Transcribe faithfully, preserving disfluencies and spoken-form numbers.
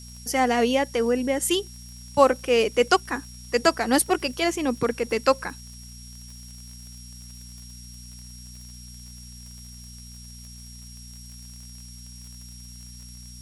O sea, la vida te vuelve así porque te toca, te toca. No es porque quieras, sino porque te toca.